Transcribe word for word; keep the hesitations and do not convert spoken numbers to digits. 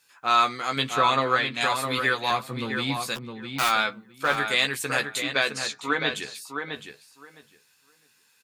Um, I'm in Toronto um, right in now, Toronto so we right hear a lot from the Leafs. And uh, Frederik Andersen uh, had two bad scrimmages. scrimmages.